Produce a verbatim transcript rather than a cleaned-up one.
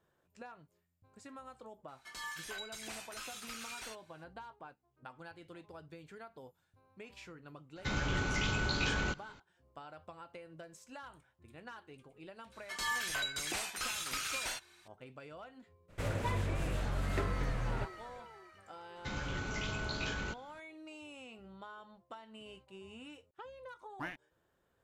lang. Kasi mga tropa, gusto ko lang muna pala sabihin mga tropa na dapat, bago natin ituloy itong adventure na to, make sure na mag-like ba para pang attendance lang. Tignan natin kung ilan ang present na yun nanonood sa channel ko. Okay ba yun? Ako, uh, good morning, Ma'am Paniki. Ay nako,